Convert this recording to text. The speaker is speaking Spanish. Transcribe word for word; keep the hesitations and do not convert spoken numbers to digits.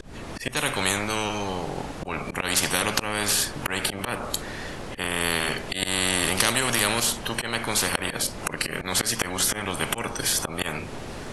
Sí te recomiendo revisitar otra vez Breaking Bad. Eh, y en cambio, digamos, ¿tú qué me aconsejarías? Porque no sé si te gustan los deportes también.